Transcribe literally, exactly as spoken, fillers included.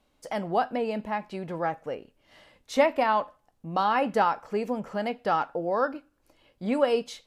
and what may impact you directly. Check out my dot cleveland clinic dot org, U H